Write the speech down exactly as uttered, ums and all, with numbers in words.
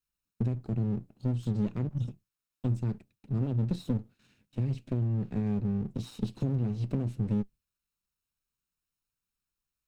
weg und dann rufst du sie an und sag, Mama, wo bist du? Ja, ich bin, ähm, ich, ich komme gleich, ich bin auf dem Weg.